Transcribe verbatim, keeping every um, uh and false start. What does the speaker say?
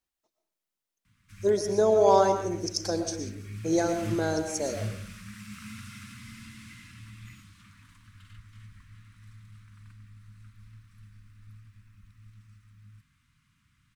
There's no wine in this country, the young man said.